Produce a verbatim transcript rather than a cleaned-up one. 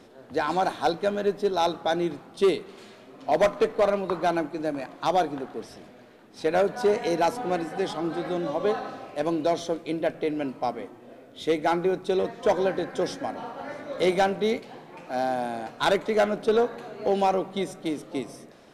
যে আমার হালকা মেরেছে লাল পানির চেয়ে ওভারটেক করার মতো গান কিন্তু আমি আবার কিন্তু করছি। সেটা হচ্ছে এই রাজকুমারীতে সংযোজন হবে এবং দর্শক এন্টারটেনমেন্ট পাবে। সেই গানটি হচ্ছিল চকলেটের চশমার। এই গানটি আরেকটি গান হচ্ছিল ও মারো কিস কিস কিস।